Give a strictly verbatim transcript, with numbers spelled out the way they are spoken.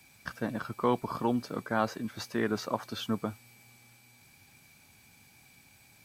en goedkope grond elkaars investeerders af te snoepen.